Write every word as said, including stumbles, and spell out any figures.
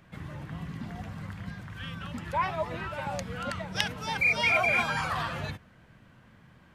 Left, left, left.